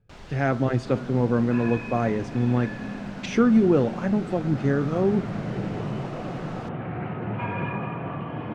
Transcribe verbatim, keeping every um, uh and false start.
to have my stuff come over, I'm gonna look biased. And I'm like, sure you will. I don't fucking care though.